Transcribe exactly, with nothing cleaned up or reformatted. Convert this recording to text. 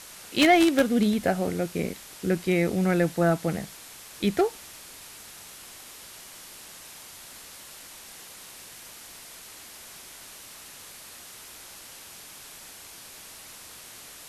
Y de ahí verduritas o lo que, lo que uno le pueda poner. ¿Y tú?